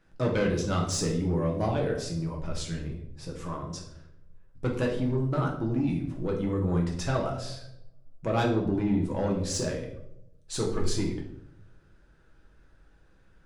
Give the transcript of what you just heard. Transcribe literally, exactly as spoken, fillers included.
"Albert does not say you are a liar, Signor Pastrini," said Franz, "but that he will not believe what you are going to tell us. But I will believe all you say, so proceed."